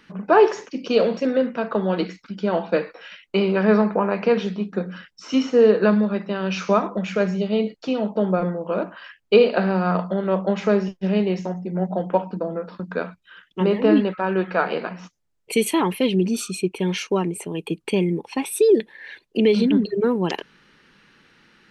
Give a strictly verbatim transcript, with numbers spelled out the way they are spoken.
On peut pas expliquer, on ne sait même pas comment l'expliquer en fait. Et raison pour laquelle je dis que si c'est- l'amour était un choix, on choisirait qui on tombe amoureux et euh, on, on choisirait les sentiments qu'on porte dans notre cœur. Ah bah Mais tel oui. n'est pas le cas, hélas. C'est ça, en fait, je me dis si c'était un choix, mais ça aurait été tellement facile. Imaginons demain, voilà,